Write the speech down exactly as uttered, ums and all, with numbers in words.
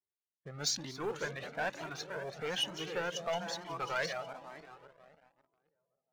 Wir müssen die Notwendigkeit eines europäischen Sicherheitsraums im Bereich